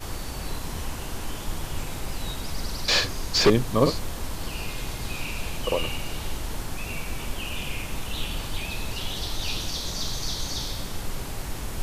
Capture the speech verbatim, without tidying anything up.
Sí, ¿no? Bueno.